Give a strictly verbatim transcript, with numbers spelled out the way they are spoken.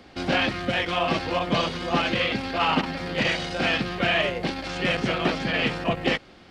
Szent Gregor błogosławi.